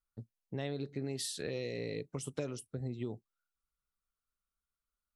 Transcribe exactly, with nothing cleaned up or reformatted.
να είμαι ειλικρινής, ε, προς το τέλος του παιχνιδιού.